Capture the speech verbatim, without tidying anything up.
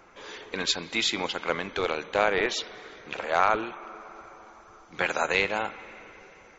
en el Santísimo Sacramento del altar es real, verdadera,